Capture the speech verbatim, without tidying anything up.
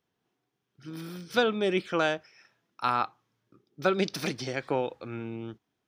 velmi rychle a velmi tvrdě jako mm,